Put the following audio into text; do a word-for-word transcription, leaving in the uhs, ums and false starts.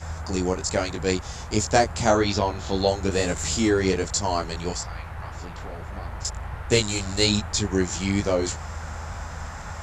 what it's going to be. If that carries on for longer than a period of time, and you're saying roughly twelve months, then you need to review those